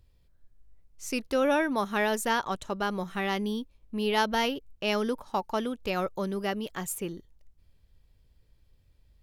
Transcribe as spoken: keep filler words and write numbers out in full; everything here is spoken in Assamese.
চিত্তোৰৰ মহাৰজা অথবা মহাৰাণী মীৰাবাই এওঁলোক সকলো তেওঁৰ অনুগামী আছিল।